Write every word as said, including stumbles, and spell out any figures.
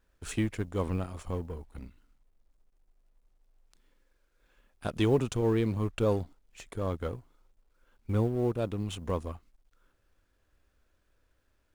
the future governor of Hoboken. At the Auditorium Hotel, Chicago, Millward Adams' brother,